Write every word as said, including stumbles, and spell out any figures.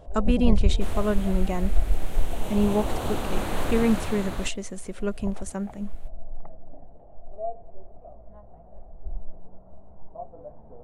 Obediently she followed him again, and he walked quickly, peering through the bushes as if looking for something.